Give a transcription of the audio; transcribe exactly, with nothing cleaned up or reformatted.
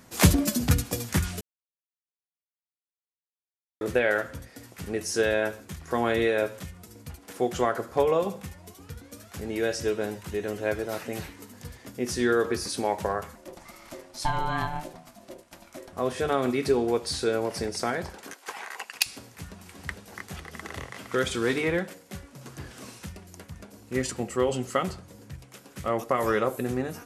There, and it's uh, from a uh, Volkswagen Polo. In the U S they don't, they don't have it, I think. It's Europe, it's a small car. So uh, I'll show now in detail what's, uh, what's inside. First the radiator. Here's the controls in front. I'll power it up in a minute.